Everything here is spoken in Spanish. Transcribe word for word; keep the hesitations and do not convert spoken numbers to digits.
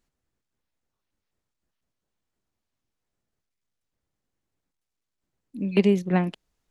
Gris blanco.